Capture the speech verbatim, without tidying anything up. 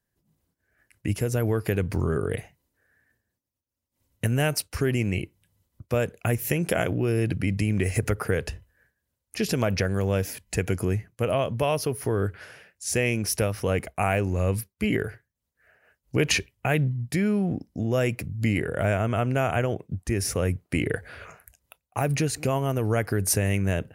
because I work at a brewery. And that's pretty neat. But I think I would be deemed a hypocrite just in my general life, typically, but, uh, but also for saying stuff like I love beer, which I do like beer. I, I'm, I'm not, I don't dislike beer. I've just gone on the record saying that